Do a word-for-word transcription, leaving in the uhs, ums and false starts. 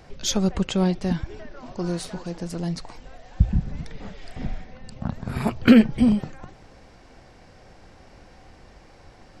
Що ви почуваєте, коли слухаєте Зеленську?